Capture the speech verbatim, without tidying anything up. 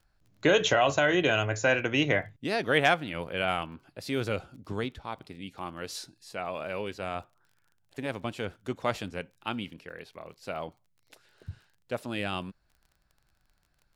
Good, Charles. How are you doing? I'm excited to be here. Yeah, great having you. It, um, S E O is a great topic in e-commerce, so I always, uh, I think I have a bunch of good questions that I'm even curious about. So definitely, um,